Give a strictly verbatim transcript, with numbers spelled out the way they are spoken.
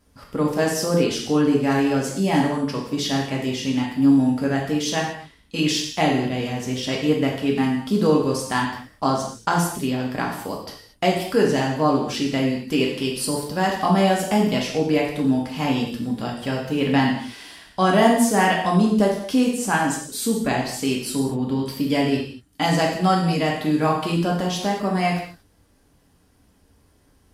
Professzor és kollégái az ilyen roncsok viselkedésének nyomon követése és előrejelzése érdekében kidolgozták az Astrial Graphot, egy közel valós idejű térkép-szoftvert, amely az egyes objektumok helyét mutatja a térben. A rendszer a mintegy kétszáz szuper szétszóródót figyeli. Ezek nagyméretű rakétatestek, amelyek